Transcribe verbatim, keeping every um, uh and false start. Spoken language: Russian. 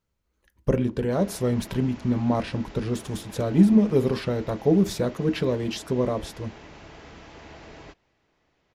Пролетариат своим стремительным маршем к торжеству социализма разрушает оковы всякого человеческого рабства.